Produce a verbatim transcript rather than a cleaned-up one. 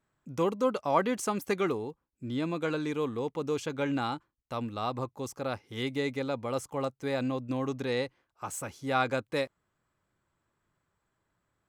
ದೊಡ್ದೊಡ್ audit ಸಂಸ್ಥೆಗಳು ನಿಯಮಗಳಲ್ಲಿರೋ ಲೋಪದೋಷಗಳ್ನ ತಮ್ ಲಾಭಕ್ಕೋಸ್ಕರ ಹೇಗೇಗೆಲ್ಲ ಬಳಸ್ಕೊಳತ್ವೆ ಅನ್ನೋದ್ನೋಡುದ್ರೆ ಅಸಹ್ಯ ಆಗತ್ತೆ.